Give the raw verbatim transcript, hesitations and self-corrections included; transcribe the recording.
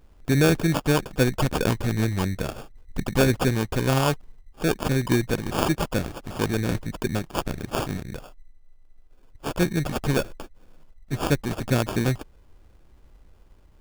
The nurses start that it keeps it open in wonder. Did the brother general collide? Felt so good that it was six days before the nurses could make the standard cylinder. Statement is correct, except as regards the length